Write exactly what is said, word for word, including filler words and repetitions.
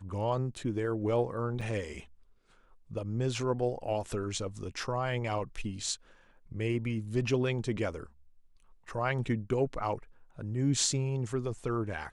gone to their well-earned hay, the miserable authors of the trying out piece may be vigiling together, trying to dope out a new scene for the third act.